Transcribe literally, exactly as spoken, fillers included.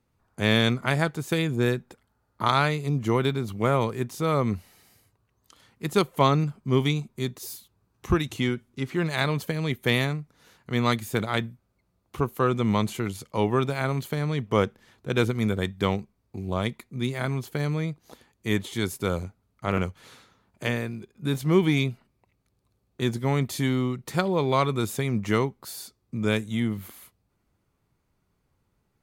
And I have to say that I enjoyed it as well. It's um, it's a fun movie. It's pretty cute. If you're an Addams Family fan, I mean, like I said, I prefer the Munsters over the Addams Family, but that doesn't mean that I don't like the Addams Family. It's just, uh, I don't know. And this movie is going to tell a lot of the same jokes that you've